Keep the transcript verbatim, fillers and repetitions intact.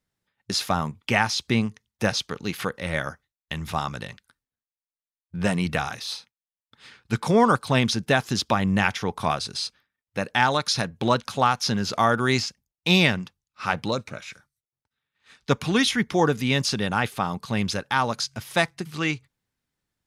is found gasping desperately for air and vomiting. Then he dies. The coroner claims that death is by natural causes, that Alex had blood clots in his arteries and high blood pressure. The police report of the incident I found claims that Alex effectively